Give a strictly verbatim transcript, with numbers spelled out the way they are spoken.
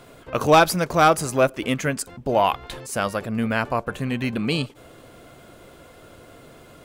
A collapse in the clouds has left the entrance blocked. Sounds like a new map opportunity to me.